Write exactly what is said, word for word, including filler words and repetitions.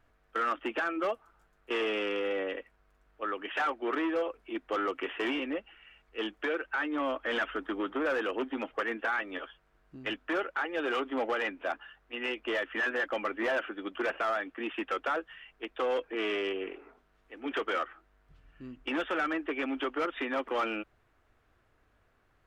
pronosticando, eh, por lo que ya ha ocurrido y por lo que se viene, el peor año en la fruticultura de los últimos cuarenta años. Mm. El peor año de los últimos cuarenta. Mire que al final de la convertibilidad la fruticultura estaba en crisis total. Esto eh, es mucho peor. Mm. Y no solamente que es mucho peor, sino con